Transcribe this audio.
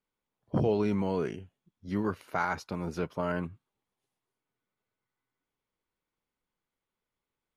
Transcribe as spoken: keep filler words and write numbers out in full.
Holy moly, you were fast on the zipline.